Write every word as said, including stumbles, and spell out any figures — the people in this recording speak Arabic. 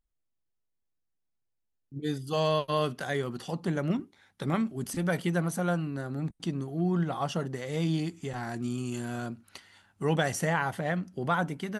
بالظبط، ايوه، بتحط الليمون. تمام، وتسيبها كده مثلا ممكن نقول عشر دقايق يعني، آه، ربع ساعة، فاهم؟ وبعد كده